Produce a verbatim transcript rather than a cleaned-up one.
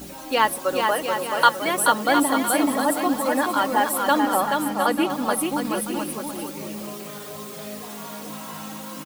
त्याचबरोबर आपल्या संबंधांचे महत्त्वपूर्ण आधारस्तंभ अधिक मजबूत होतील.